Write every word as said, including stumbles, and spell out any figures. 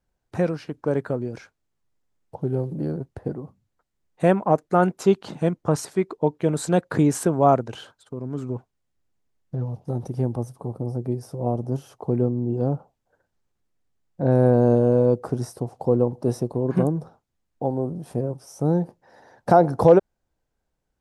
Peru şıkları kalıyor. Kolombiya ve Peru. Hem Atlantik hem Pasifik okyanusuna kıyısı vardır. Sorumuz bu. Hem Atlantik hem Pasifik okyanusu kıyısı vardır. Kolombiya. Ee, Kristof Kolomb desek oradan. Onu şey yapsak. Kanka Kolombiya